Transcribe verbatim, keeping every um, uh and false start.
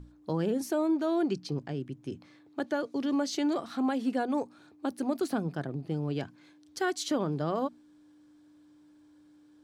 応援ソンドンリチンアイビティまたうるま市の浜比嘉の松本さんからの電話やチャーチションド